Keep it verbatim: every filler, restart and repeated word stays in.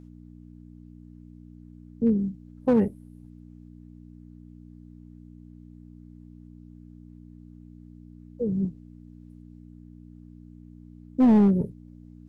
うん。はい。うんうん。うん。